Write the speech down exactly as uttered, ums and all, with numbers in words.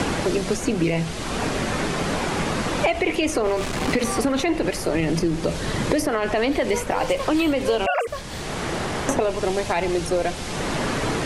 Impossibile. È perché sono, sono cento persone innanzitutto, poi sono altamente addestrate, ogni mezz'ora cosa la potrò mai fare in mezz'ora?